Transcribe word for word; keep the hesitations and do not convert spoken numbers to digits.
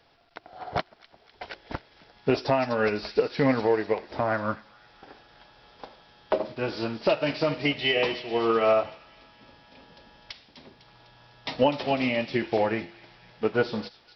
This timer is a two hundred forty volt timer. Doesn't, I think some P G As were uh, one twenty and two forty, but this one's